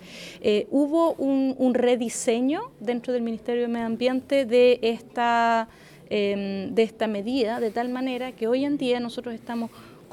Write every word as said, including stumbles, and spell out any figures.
Eh, hubo un, un rediseño dentro del Ministerio de Medio Ambiente de esta, eh, de esta medida, de tal manera que hoy en día nosotros estamos